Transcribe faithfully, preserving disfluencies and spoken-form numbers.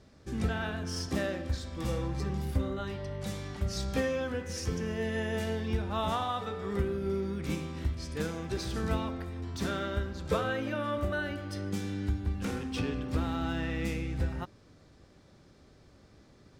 Mass explodes in flight, spirit still, you harbor broody, still this rock turns by your might, nurtured by the